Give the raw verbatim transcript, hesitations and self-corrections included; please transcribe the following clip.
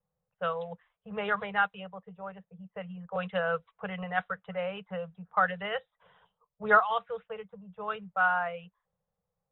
So he may or may not be able to join us, but he said he's going to put in an effort today to be part of this. We are also slated to be joined by